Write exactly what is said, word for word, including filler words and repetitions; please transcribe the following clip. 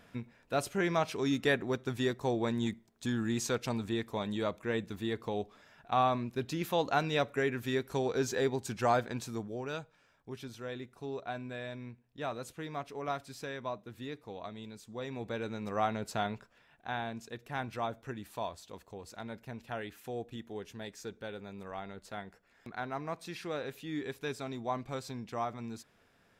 That's pretty much all you get with the vehicle when you do research on the vehicle and you upgrade the vehicle. Um, the default and the upgraded vehicle is able to drive into the water, which is really cool. And then, yeah, that's pretty much all I have to say about the vehicle. I mean, it's way more better than the Rhino tank, and it can drive pretty fast, of course, and it can carry four people, which makes it better than the Rhino tank. And I'm not too sure if you if there's only one person driving this.